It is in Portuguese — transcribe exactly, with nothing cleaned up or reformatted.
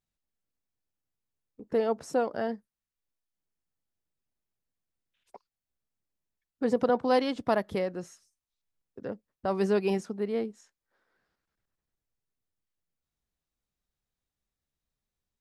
Tem a opção, é. Por exemplo, eu não pularia de paraquedas, entendeu? Talvez alguém responderia isso.